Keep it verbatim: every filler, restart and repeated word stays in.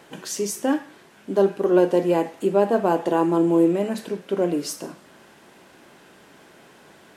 marxista del proletariat i va debatre amb el moviment estructuralista.